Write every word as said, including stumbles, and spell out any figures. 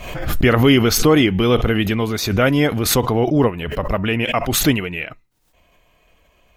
Впервые в истории было проведено заседание высокого уровня по проблеме опустынивания.